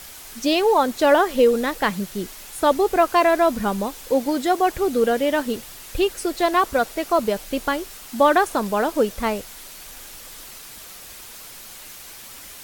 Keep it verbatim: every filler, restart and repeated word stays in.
ଯେଉଁ ଅଞ୍ଚଳ ହେଉନା କାହିଁକି ସବୁ ପ୍ରକାରର ଭ୍ରମ ଓ ଗୁଜବଠୁ ଦୂରରେ ରହି ଠିକ୍ ସୂଚନା ପ୍ରତ୍ୟେକ ବ୍ୟକ୍ତି ପାଇଁ ବଡ଼ ସମ୍ବଳ ହୋଇଥାଏ।